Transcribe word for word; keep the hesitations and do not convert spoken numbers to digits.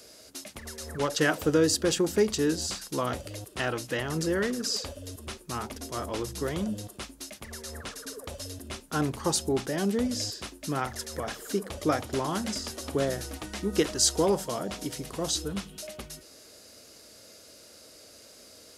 Watch out for those special features like out of bounds areas, marked by olive green, uncrossable boundaries, marked by thick black lines, where you'll get disqualified if you cross them,